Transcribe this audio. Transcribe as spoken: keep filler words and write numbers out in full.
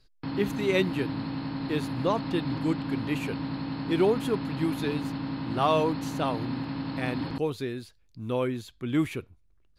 If the engine is not in good condition, it also produces loud sound and causes noise pollution.